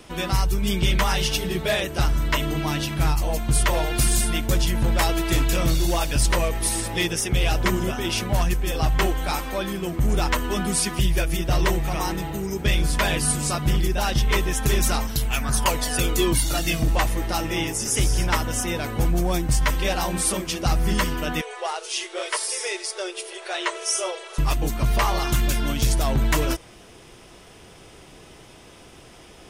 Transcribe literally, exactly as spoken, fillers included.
Condenado, ninguém mais te liberta. Tempo mágica, opus corpus. Lei com advogado tentando habeas corpus. Lei da semeadura, o peixe morre pela boca. Colhe loucura quando se vive a vida louca. Manipulo bem os versos, habilidade e destreza. Armas fortes em Deus pra derrubar fortaleza. E sei que nada será como antes, que era a unção de Davi pra derrubar os gigantes. No primeiro instante fica a impressão. A boca fala, mas longe está o coração.